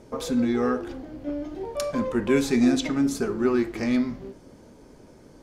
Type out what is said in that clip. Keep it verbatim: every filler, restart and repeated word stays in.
in New York and producing instruments that really came